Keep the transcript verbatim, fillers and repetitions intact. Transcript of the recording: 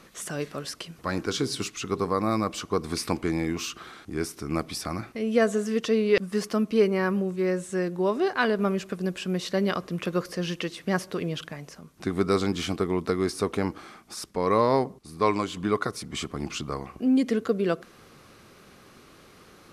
z całej Polski. Pani też jest już przygotowana? Na przykład wystąpienie już jest napisane? Ja zazwyczaj wystąpienia mówię z głowy, ale mam już pewne przemyślenia o tym, czego chcę życzyć miastu i mieszkańcom. Tych wydarzeń dziesiątego lutego jest całkiem sporo. Zdolność bilokacji by się pani przydała. Nie tylko bilok.